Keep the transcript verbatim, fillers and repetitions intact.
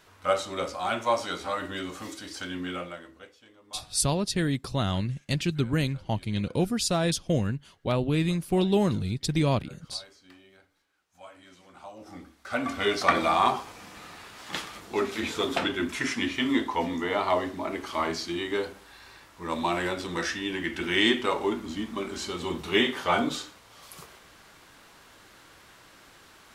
Das ist so das Einfachste. Jetzt habe ich mir so fünfzig Zentimeter lange Brettchen gemacht. Solitary clown entered the ring honking an oversized horn while waving forlornly to the audience. Weil hier so ein Haufen Kanthölzer lag und ich sonst mit dem Tisch nicht hingekommen wäre, habe ich meine Kreissäge oder meine ganze Maschine gedreht. Da unten sieht man, ist ja so ein Drehkranz.